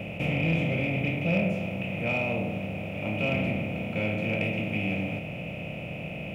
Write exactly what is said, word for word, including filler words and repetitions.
Yo, I'm trying to go to the A T P and